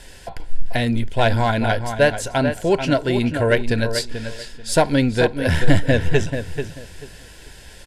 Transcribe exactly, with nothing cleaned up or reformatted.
and you play higher notes. High That's notes. unfortunately That's incorrect, incorrect and, it's and it's something that...